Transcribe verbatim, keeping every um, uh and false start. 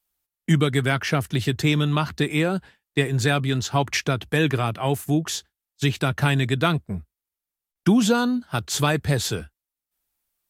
Über gewerkschaftliche Themen machte er, der in Serbiens Hauptstadt Belgrad aufwuchs, sich da keine Gedanken. Dusan hat zwei Pässe.